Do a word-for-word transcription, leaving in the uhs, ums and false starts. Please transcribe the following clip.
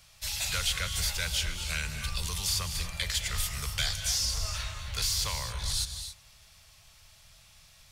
Dutch got the statue and a little something extra from the bats. The SARS.